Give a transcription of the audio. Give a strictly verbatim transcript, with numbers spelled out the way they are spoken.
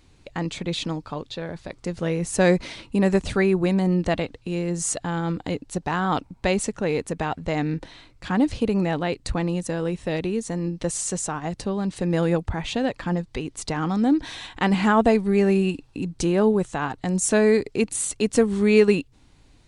and traditional culture effectively. So, you know, the three women that it is, um, it's about, basically it's about them kind of hitting their late twenties, early thirties, and the societal and familial pressure that kind of beats down on them and how they really deal with that. And so it's it's a really